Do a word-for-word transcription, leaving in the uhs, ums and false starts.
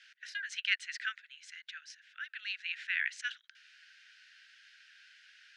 As soon as he gets his company, said Joseph, I believe the affair is settled.